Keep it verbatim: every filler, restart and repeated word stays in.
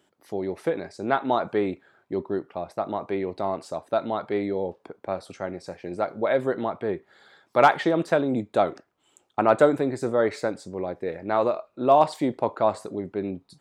for your fitness. And that might be your group class, that might be your dance stuff, that might be your personal training sessions, that whatever it might be. But actually, I'm telling you, don't. And I don't think it's a very sensible idea. Now, the last few podcasts that we've been